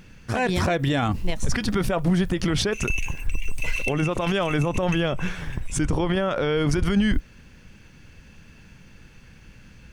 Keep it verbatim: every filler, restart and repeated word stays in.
Très bien. Très bien. Merci. Est-ce que tu peux faire bouger tes clochettes ? On les entend bien, on les entend bien. C'est trop bien. Euh, vous êtes venus